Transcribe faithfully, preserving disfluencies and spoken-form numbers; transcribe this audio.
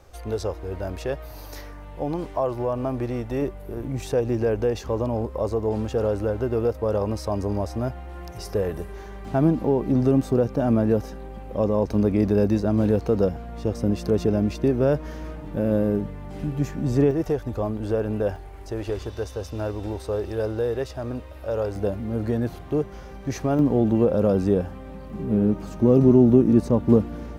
üstündə saxlayırdı həmişə. Onun arzularından biri idi, yüksəkliklərdə, işğaldan azad olunmuş ərazilərdə dövlət bayrağının sancılmasını istəyirdi. Həmin o ildırım surətli əməliyyat adı altında qeyd elədiyiniz əməliyyatda da şəxsən iştirak eləmişdi və zirehli texnikanın üzərində Çevik Hərəkət Dəstəsinin hərbi qulluq sayı irəliləyərək həmin ərazidə mövqeyini tutdu. Düşmənin olduğu əraziyə pusuqlar quruldu, iri çaplı